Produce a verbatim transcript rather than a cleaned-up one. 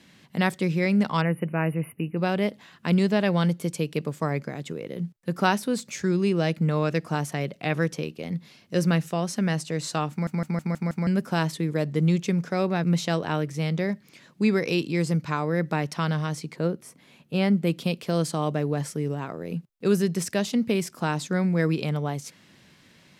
And after hearing the honors advisor speak about it, I knew that I wanted to take it before I graduated. The class was truly like no other class I had ever taken. It was my fall semester, sophomore. In the class, we read The New Jim Crow by Michelle Alexander, We Were Eight Years in Power by Ta-Nehisi Coates, and They Can't Kill Us All by Wesley Lowery. It was a discussion-paced classroom where we analyzed